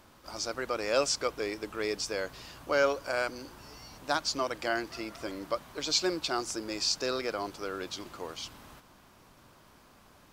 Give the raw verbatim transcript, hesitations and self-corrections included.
Has everybody else got the, the grades there? Well, um, that's not a guaranteed thing, but there's a slim chance they may still get onto their original course.